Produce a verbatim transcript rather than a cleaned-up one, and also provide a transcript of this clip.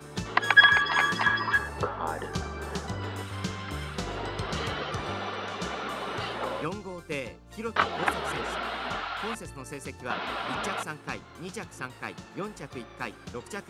God. よん号艇広田耕作選手、今節の成績はいっ着さん回、に着さん回、よん着いっ回、ろく着